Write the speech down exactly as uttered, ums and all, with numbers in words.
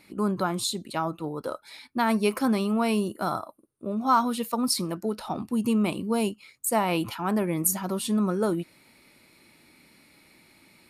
论断是比较多的。那也可能因为呃文化或是风情的不同，不一定每一位在台湾的人资他都是那么乐于